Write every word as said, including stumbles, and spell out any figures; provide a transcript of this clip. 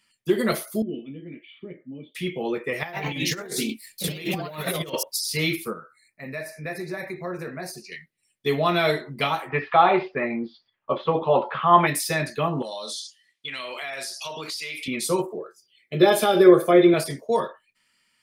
they're going to fool and they're going to trick most people like they have in New Jersey to make them want to feel safer. And that's that's exactly part of their messaging. They want to disguise things of so-called common sense gun laws, you know, as public safety and so forth. And that's how they were fighting us in court.